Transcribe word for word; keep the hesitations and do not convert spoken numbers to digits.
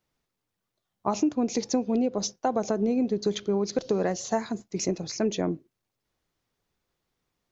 Олонд хүндлэгдсэн хүний бусдадаа болоод нийгэмд үзүүлж буй үлгэр дуурайл сайхан сэтгэлийн тусламж юм.